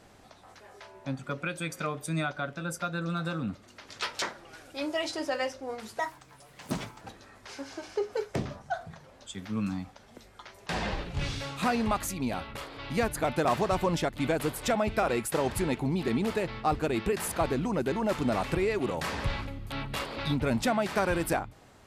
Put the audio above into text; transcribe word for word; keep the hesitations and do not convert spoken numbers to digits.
Pentru că prețul extra-opțiunii la cartelă scade lună de lună. Intră și tu să vezi cum... Da. Ce glumă e. Hai în Maximia! Ia-ți cartela Vodafone și activează-ți cea mai tare extra-opțiune cu mii de minute, al cărei preț scade lună de lună până la trei euro. Intră în cea mai tare rețea.